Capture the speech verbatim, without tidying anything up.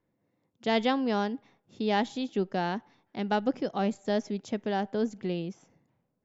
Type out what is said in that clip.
Jajangmyeon Hiyashi Chuka and Barbecued Oysters with Chipotle Glaze